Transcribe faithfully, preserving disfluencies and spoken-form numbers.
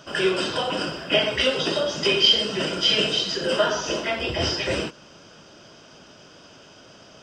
Closed-stop and closed-stop station will be changed to the bus and the S train.